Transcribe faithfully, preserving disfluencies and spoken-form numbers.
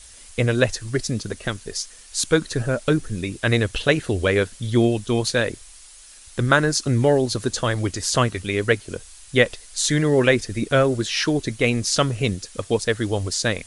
in a letter written to the Countess, spoke to her openly and in a playful way of your daughter. The manners and morals of the time were decidedly irregular, yet sooner or later the Earl was sure to gain some hint of what everyone was saying.